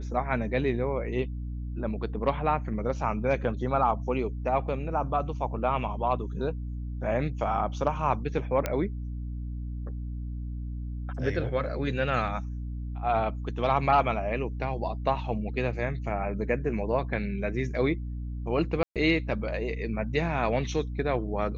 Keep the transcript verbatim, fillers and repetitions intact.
بصراحة أنا جالي اللي هو إيه، لما كنت بروح ألعب في المدرسة عندنا كان في ملعب فولي وبتاع، وكنا بنلعب بقى دفعة كلها مع بعض وكده، فاهم؟ فبصراحة حبيت الحوار قوي، حبيت ايوه. الحوار قوي ان انا آه كنت بلعب مع مع العيال وبتاع وبقطعهم وكده، فاهم؟ فبجد الموضوع كان لذيذ قوي. فقلت بقى ايه، طب إيه ما اديها وان شوت كده